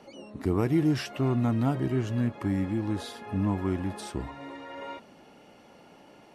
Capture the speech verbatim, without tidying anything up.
Говорили, что на набережной появилось новое лицо.